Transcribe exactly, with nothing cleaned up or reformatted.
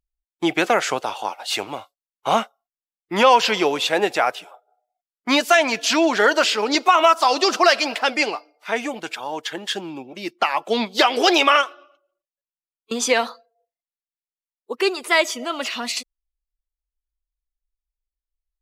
你别在这说大话了，行吗？啊，你要是有钱的家庭，你在你植物人的时候，你爸妈早就出来给你看病了，还用得着晨晨努力打工养活你吗？明星，我跟你在一起那么长时间，